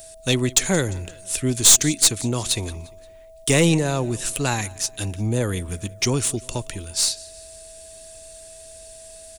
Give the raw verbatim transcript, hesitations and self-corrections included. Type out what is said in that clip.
They returned through the streets of Nottingham, gay now with flags and merry with a joyful populace.